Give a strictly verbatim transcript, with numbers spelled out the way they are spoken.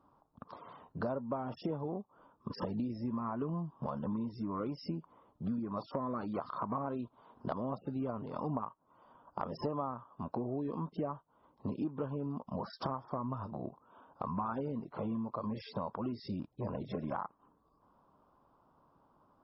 Garba Shehu, msaidizi maalum mwandamizi wa rais juu ya masuala ya habari na mawasiliano ya umma, amesema mkuu huyo mpya ni Ibrahim Mustafa Magu ambaye ni kaimu kamishna wa polisi ya Nigeria.